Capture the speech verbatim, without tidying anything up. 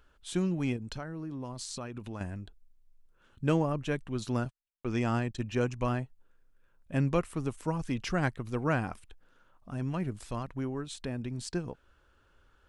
Soon we entirely lost sight of land. No object was left for the eye to judge by, and but for the frothy track of the raft, I might have thought we were standing still.